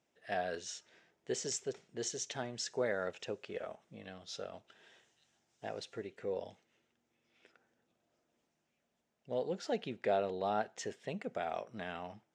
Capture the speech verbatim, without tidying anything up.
as this is the this is Times Square of Tokyo, you know, so that was pretty cool. Well, it looks like you've got a lot to think about now.